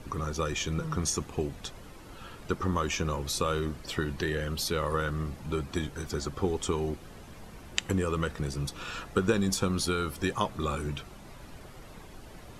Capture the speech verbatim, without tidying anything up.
organisation that can support the promotion of, so through D M, C R M, the, if there's a portal, any other mechanisms. But then in terms of the upload,